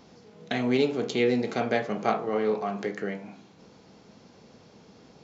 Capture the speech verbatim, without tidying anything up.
I Am waiting For Kaylyn to Come Back from Parkroyal on Pickering